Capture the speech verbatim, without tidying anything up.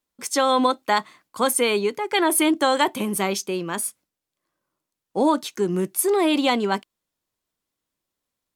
特徴を持った個性豊かな銭湯が点在しています。大きくむっつのエリアに分け